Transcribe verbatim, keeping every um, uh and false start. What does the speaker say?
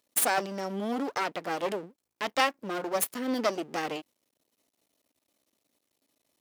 ಸಾಲಿನ ಮೂರು ಆಟಗಾರರು ಅಟ್ಯಾಕ್ ಮಾಡುವ ಸ್ಥಾನದಲ್ಲಿದ್ದಾರೆ.